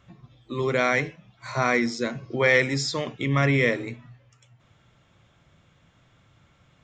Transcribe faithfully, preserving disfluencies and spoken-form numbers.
Luray, Raiza, Wellisson e Marieli